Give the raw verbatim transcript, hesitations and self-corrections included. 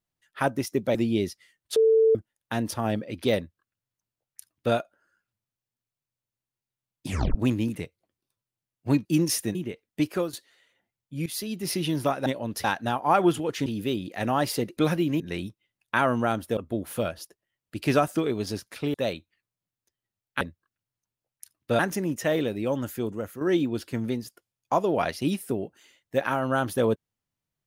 had this debate for years, time and time again. But you know, we need it. We instantly need it because you see decisions like that on that. Now, I was watching T V and I said, bloody neatly, Aaron Ramsdale the ball first because I thought it was as clear day. And, but Anthony Taylor, the on-the-field referee, was convinced otherwise. He thought that Aaron Ramsdale